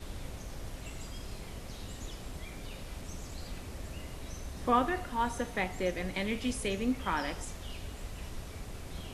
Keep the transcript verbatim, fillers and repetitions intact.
For other cost-effective and energy-saving products,